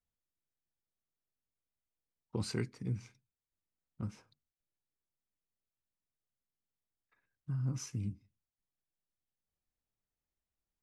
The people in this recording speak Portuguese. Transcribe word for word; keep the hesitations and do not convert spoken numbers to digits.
Com certeza. Nossa. Ah, sim.